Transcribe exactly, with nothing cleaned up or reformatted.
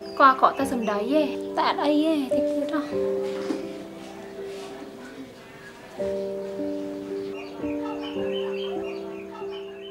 qua cọ ta sầm đấy ye tại đây ye thì cứ đó